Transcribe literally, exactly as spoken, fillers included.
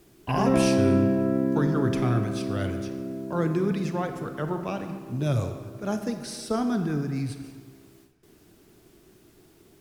option for your retirement strategy. Are annuities right for everybody? No. But I think some annuities